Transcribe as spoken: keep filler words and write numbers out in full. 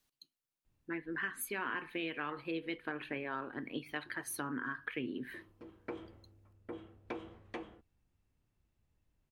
Mae fy mhasio arferol hefyd fel rheol yn eithaf cyson a cryf.